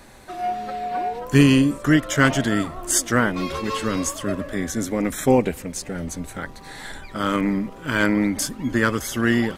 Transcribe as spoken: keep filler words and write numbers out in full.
The Greek tragedy strand, which runs through the piece, is one of four different strands, in fact. Um, and the other three